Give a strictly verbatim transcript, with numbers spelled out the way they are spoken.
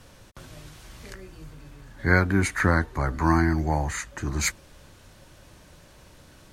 Add this track by Brian Walsh to the